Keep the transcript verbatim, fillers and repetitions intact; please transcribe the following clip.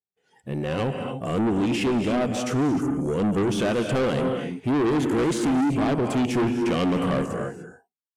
And now, unleashing God's truth, one verse at a time, here is Grace T V Bible teacher John MacArthur.